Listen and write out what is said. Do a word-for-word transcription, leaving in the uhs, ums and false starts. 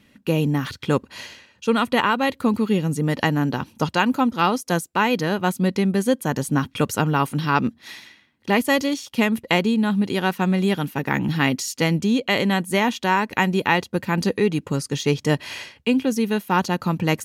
Gay-Nachtclub. Schon auf der Arbeit konkurrieren sie miteinander. Doch dann kommt raus, dass beide was mit dem Besitzer des Nachtclubs am Laufen haben. Gleichzeitig kämpft Eddie noch mit ihrer familiären Vergangenheit, denn die erinnert sehr stark an die altbekannte Ödipus-Geschichte, inklusive Vaterkomplex